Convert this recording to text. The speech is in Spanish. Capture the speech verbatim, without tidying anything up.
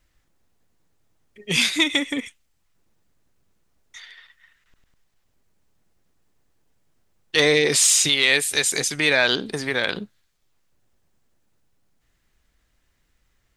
Eh, sí, es, es, es viral, es viral.